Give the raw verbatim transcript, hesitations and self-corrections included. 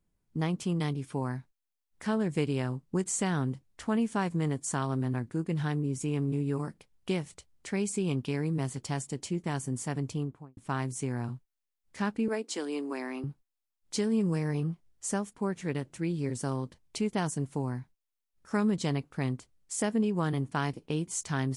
nineteen ninety-four. Color video, with sound, twenty-five minutes. Solomon R. Guggenheim Museum, New York. Gift, Tracy and Gary Mezzatesta twenty seventeen point fifty. Copyright Gillian Waring. Gillian Waring, Self-Portrait at three years old, two thousand four. Chromogenic print, seventy-one and five eighths times